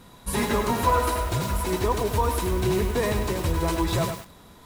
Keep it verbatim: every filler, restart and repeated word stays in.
Sido kufosi, sido kufosi unipende mwenzangu shapa.